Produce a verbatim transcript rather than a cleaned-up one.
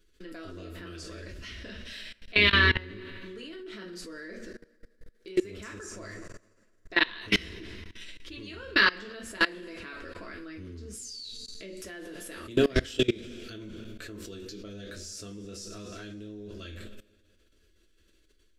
about Liam Hemsworth. And Liam Hemsworth is a Capricorn. Bad. Can you imagine a Sag and a Capricorn? Like, mm. just, it doesn't sound You know, good. Actually, I'm conflicted by that because some of this, I know, like,